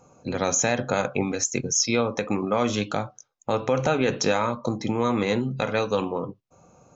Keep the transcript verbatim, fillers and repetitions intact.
La recerca i investigació tecnològica el porta a viatjar contínuament arreu del món.